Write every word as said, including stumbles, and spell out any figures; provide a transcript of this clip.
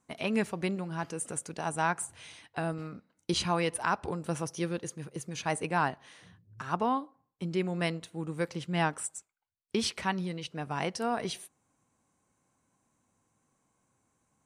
eine enge Verbindung hattest, dass du da sagst, ähm, ich hau jetzt ab und was aus dir wird, ist mir, ist mir scheißegal. Aber in dem Moment, wo du wirklich merkst, ich kann hier nicht mehr weiter, ich